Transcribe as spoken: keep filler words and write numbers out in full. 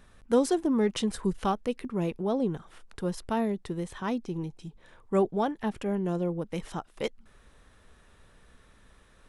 Those of the merchants who thought they could write well enough to aspire to this high dignity wrote one after another what they thought fit.